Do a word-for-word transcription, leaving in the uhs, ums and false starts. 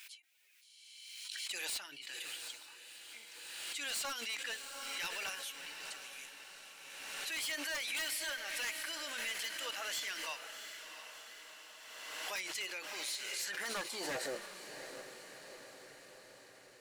境，就是上帝的救赎计划，就是上帝跟亚伯拉罕所立的这个约。所以现在约瑟呢，在哥哥们面前做他的信仰告白。关于这段故事，诗篇的记载是